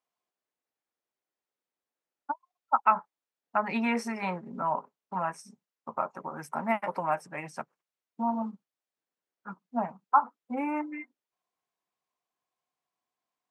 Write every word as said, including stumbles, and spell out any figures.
あ、あ、あの、イギリス人の友達とかってことですかね？お友達がいらっしゃうん。あ、はい。あ、へえ。